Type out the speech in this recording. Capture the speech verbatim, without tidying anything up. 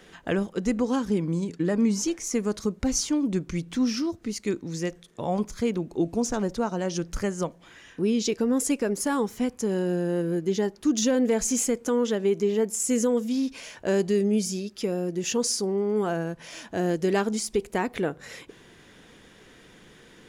Alors, Déborah Rémy, la musique, c'est votre passion depuis toujours, puisque vous êtes entrée donc, au conservatoire à l'âge de treize ans. Oui, j'ai commencé comme ça, en fait, euh, déjà toute jeune, vers six sept ans, j'avais déjà ces envies euh, de musique, euh, de chansons, euh, euh, de l'art du spectacle.